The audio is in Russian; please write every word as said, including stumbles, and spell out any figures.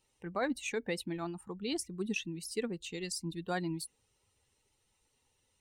прибавить еще пять миллионов рублей, если будешь инвестировать через индивидуальный инвестиционный.